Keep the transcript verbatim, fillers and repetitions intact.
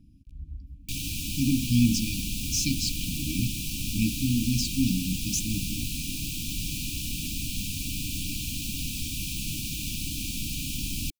Other kinds of sex trafficking may fall less well at this level.